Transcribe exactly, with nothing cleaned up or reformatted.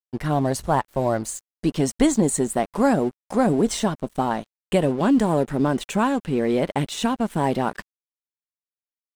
commerce platforms. Because businesses that grow, grow with Shopify. Get a one dollar per month trial period at shopify dot com.